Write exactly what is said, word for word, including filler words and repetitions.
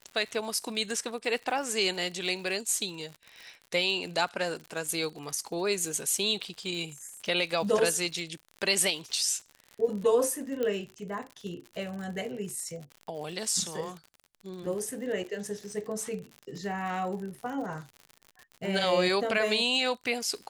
vai ter umas comidas que eu vou querer trazer, né, de lembrancinha. Tem, dá pra trazer algumas coisas assim? O que que, que é legal pra Doce, trazer de, de presentes? o doce de leite daqui é uma delícia. Olha Não sei, só. Hum. doce de leite, eu não sei se você consegui, já ouviu falar. Não, É, eu para também, mim eu penso